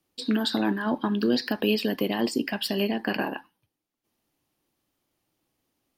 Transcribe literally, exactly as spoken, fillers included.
És d'una sola nau amb dues capelles laterals i capçalera carrada.